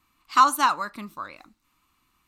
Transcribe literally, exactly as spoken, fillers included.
How's that working for you?